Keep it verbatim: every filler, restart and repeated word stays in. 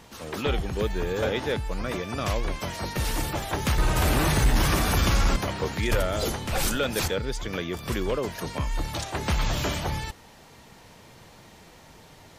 உள்ள இருக்கும்போது ஹைஜாக் பண்ணா என்ன ஆகும்? அப்ப வீரா உள்ள அந்த டெரரிஸ்டுங்களை எப்படி ஓட விட்டுருப்பான்?